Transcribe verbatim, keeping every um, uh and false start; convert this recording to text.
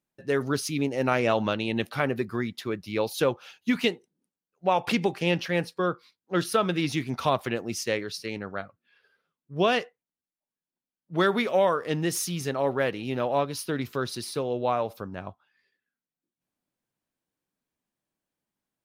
they're receiving N I L money and have kind of agreed to a deal. So you can, while people can transfer, or some of these you can confidently say are staying around. What, where we are in this season already, you know, August thirty-first is still a while from now.